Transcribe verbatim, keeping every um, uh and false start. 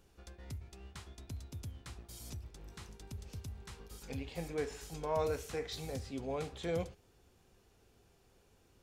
And you can do as small a section as you want to.